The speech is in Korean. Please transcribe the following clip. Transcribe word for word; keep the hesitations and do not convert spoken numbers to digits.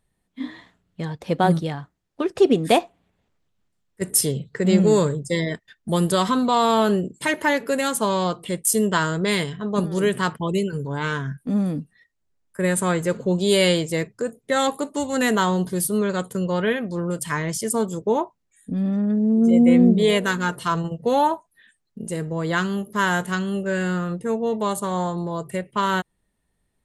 야, 음, 대박이야. 꿀팁인데? 그치. 응, 그리고 이제 먼저 한번 팔팔 끓여서 데친 다음에 한번 응, 물을 다 버리는 거야. 응, 그래서 이제 고기에 이제 끝뼈, 끝부분에 나온 불순물 같은 거를 물로 잘 씻어주고, 이제 음, 냄비에다가 담고, 이제 뭐 양파, 당근, 표고버섯, 뭐 대파